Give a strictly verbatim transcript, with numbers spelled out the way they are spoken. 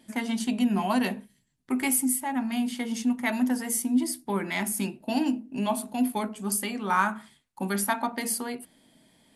que a gente ignora, porque, sinceramente, a gente não quer muitas vezes se indispor, né? Assim, com o nosso conforto de você ir lá, conversar com a pessoa